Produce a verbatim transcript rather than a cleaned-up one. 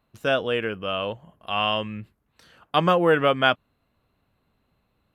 that later though. Um, I'm not worried about map.